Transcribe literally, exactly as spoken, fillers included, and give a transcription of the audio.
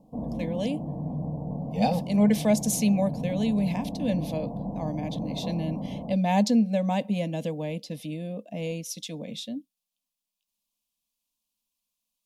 clearly. Yeah. In order for us to see more clearly, we have to invoke our imagination and imagine there might be another way to view a situation.